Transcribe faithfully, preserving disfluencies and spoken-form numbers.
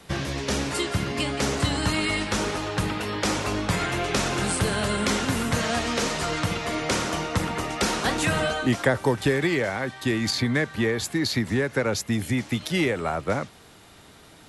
Η κακοκαιρία και οι συνέπειες της, ιδιαίτερα στη Δυτική Ελλάδα,